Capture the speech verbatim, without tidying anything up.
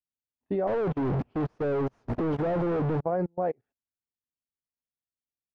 Theology, he says, is rather a divine life.